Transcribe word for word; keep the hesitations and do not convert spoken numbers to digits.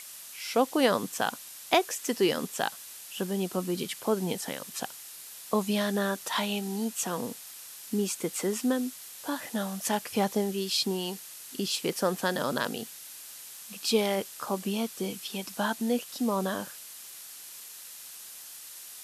szokująca, ekscytująca, żeby nie powiedzieć podniecająca, owiana tajemnicą, mistycyzmem, pachnąca kwiatem wiśni i świecąca neonami, gdzie kobiety w jedwabnych kimonach